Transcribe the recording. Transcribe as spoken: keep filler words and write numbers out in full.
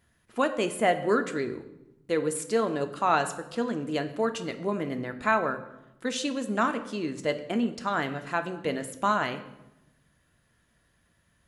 If what they said were true, there was still no cause for killing the unfortunate woman in their power, for she was not accused at any time of having been a spy.